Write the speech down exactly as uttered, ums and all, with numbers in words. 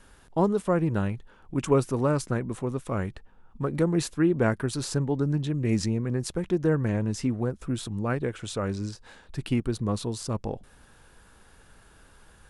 On the Friday night, which was the last night before the fight, Montgomery's three backers assembled in the gymnasium and inspected their man as he went through some light exercises to keep his muscles supple.